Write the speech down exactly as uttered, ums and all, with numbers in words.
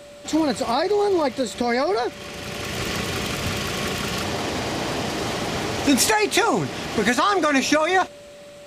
Which one it's idling like this Toyota? Then stay tuned, because I'm going to show you